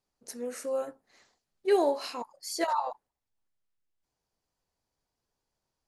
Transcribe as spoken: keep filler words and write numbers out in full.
怎么说，又好笑。